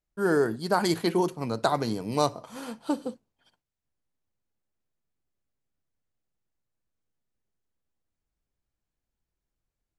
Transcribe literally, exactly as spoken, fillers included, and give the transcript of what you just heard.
是意大利黑手党的大本营吗？